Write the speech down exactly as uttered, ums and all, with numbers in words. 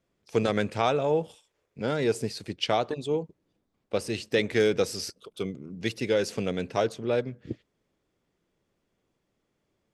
fundamental auch, ne? Jetzt nicht so viel Chart und so, was ich denke, dass es so wichtiger ist, fundamental zu bleiben.